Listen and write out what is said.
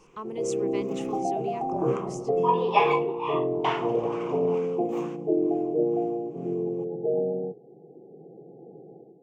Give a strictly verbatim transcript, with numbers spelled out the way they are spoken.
Ominous, revengeful, zodiacal host.